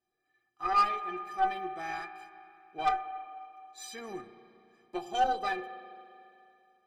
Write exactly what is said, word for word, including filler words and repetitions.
I am coming back, what? Soon. Behold, I'm